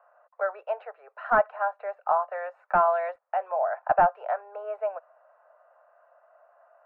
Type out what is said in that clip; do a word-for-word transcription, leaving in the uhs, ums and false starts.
where we interview podcasters, authors, scholars, and more about the amazing